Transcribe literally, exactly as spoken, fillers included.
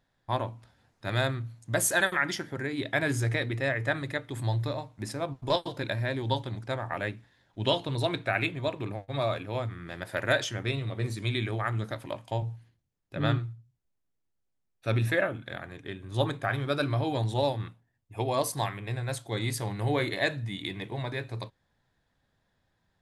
عرب. تمام، بس انا ما عنديش الحريه. انا الذكاء بتاعي تم كبته في منطقه بسبب ضغط الاهالي وضغط المجتمع عليا، وضغط النظام التعليمي برضو اللي هو اللي هو ما ما فرقش ما بيني وما بين زميلي اللي هو عنده ذكاء في الارقام. امم. تمام. فبالفعل يعني ال- النظام التعليمي بدل ما هو نظام هو يصنع مننا ناس كويسه، وان هو يؤدي ان الامه ديت